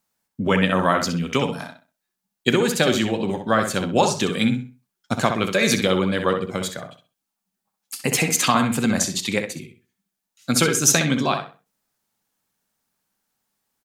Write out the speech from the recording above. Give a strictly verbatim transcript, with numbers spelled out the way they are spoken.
when it arrives on your doormat. It always tells you what the writer was doing a couple of days ago when they wrote the postcard. It takes time for the message to get to you. And so it's the same with light.